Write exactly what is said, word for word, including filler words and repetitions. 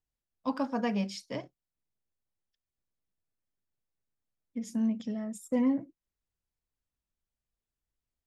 O kafada geçti. Kesinlikle. Senin